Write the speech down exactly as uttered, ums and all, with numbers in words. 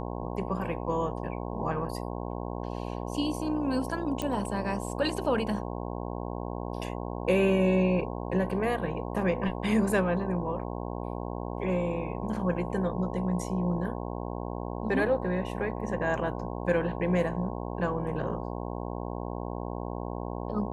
tipo Harry Potter o algo así. Sí, sí, me gustan mucho las sagas. ¿Cuál es tu favorita? Eh, la que me da reír, también me gusta más la de humor. Eh, una favorita no, no tengo en sí una, pero Ujú. algo que veo Shrek es a cada rato, pero las primeras, ¿no? La uno y la dos. Ok,